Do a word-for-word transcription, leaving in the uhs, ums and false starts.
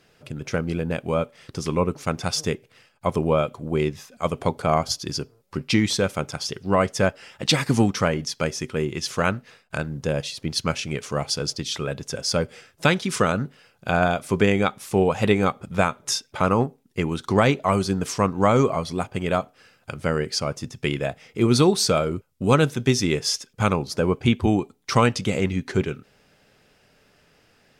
in the Tremula Network, does a lot of fantastic other work with other podcasts, is a producer, fantastic writer, a jack of all trades, basically, is Fran. And uh, she's been smashing it for us as digital editor. So thank you, Fran, uh, for being up, for heading up that panel. It was great. I was in the front row. I was lapping it up. I'm very excited to be there. It was also one of the busiest panels. There were people trying to get in who couldn't.